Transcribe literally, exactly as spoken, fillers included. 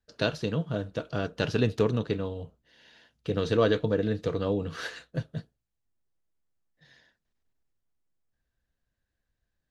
adaptarse, ¿no? Adapta- Adaptarse al entorno, que no, que no se lo vaya a comer el entorno a uno.